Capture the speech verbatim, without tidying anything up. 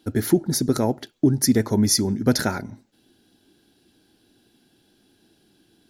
Befugnisse beraubt und sie der Kommission übertragen.